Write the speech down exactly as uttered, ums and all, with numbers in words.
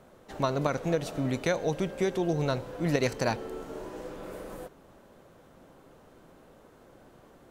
Manı Barıtın Respublika otuz dört uluğundan üller ektira.